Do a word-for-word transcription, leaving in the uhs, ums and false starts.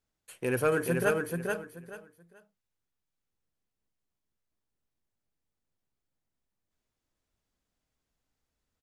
يعني فاهم يعني فاهم الفكره. الفكره.